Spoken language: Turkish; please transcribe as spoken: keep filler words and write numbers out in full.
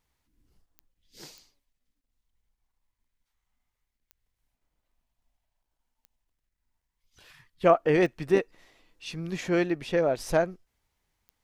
Ya evet, bir de şimdi şöyle bir şey var. Sen